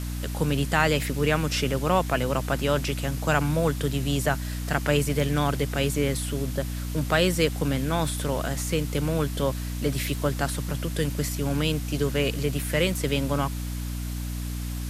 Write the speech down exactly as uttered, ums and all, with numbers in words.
come l'Italia, e figuriamoci l'Europa, l'Europa di oggi che è ancora molto divisa tra paesi del nord e paesi del sud. Un paese come il nostro eh, sente molto le difficoltà, soprattutto in questi momenti dove le differenze vengono